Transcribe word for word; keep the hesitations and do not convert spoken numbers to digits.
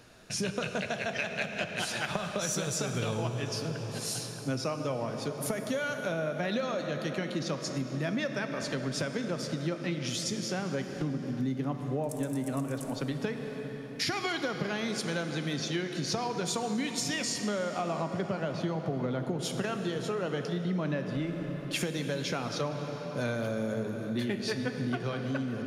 Ça, c'est drôle. Me semble d'avoir ça. Fait que, euh, ben là, il y a quelqu'un qui est sorti des boulamites, hein, parce que vous le savez, lorsqu'il y a injustice, hein, avec tous les grands pouvoirs viennent des grandes responsabilités. Cheveux de prince, mesdames et messieurs, qui sort de son mutisme, alors en préparation pour la Cour suprême, bien sûr, avec Lily Monadier, qui fait des belles chansons. Euh, les, l'ironie